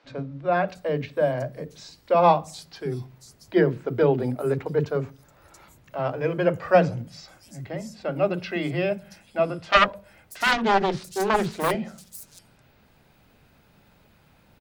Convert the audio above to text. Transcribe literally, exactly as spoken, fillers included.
To that edge there, it starts to give the building a little bit of uh, a little bit of presence. Okay, so another tree here, another top. Try and do this loosely.